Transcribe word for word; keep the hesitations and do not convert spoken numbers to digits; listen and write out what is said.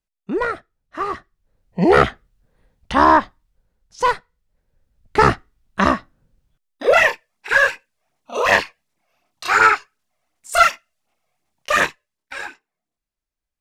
ma, ha, na, ta, sa, ka, a. Ma, ha, na, ta, sa, ka, a.